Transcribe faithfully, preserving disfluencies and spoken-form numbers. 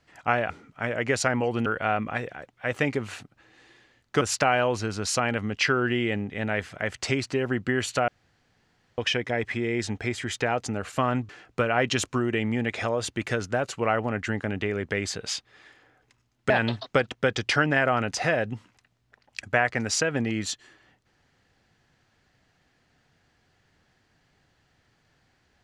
I, I, I guess I'm old enough. Um, I, I think of good styles as a sign of maturity, and, and I've, I've tasted every beer style, milkshake I P As and pastry stouts, and they're fun, but I just brewed a Munich Helles because that's what I want to drink on a daily basis. Ben, but, but to turn that on its head, back in the seventies,